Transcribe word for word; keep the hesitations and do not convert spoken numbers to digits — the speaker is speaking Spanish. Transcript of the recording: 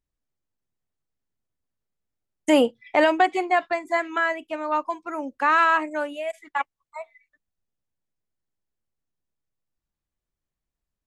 Sí, el hombre tiende a pensar más de que me voy a comprar un carro y eso. Y la-